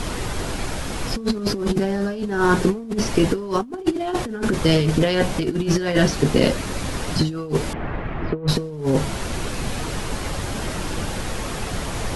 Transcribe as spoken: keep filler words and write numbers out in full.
そうそうそう、平屋がいいなと思うんですけど、あんまり平屋ってなくて、平屋って売りづらいらしくて、事情、そうそう。